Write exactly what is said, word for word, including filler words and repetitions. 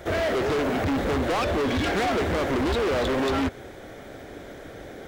was able to do some block was extremely complimentary of him.